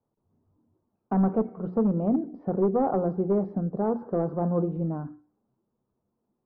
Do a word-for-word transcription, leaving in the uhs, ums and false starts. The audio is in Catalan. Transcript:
Amb aquest procediment s'arriba a les idees centrals que les van originar.